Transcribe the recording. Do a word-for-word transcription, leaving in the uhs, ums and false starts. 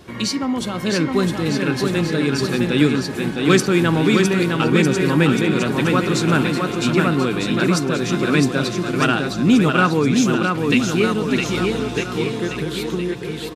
¿Y si vamos a hacer el puente entre el setenta y el setenta y uno? Puesto inamovible, al menos de momento, durante cuatro semanas, y lleva nueve en la lista de superventas para Nino Bravo y Nino Bravo. Te quiero, te quiero, te quiero, te quiero.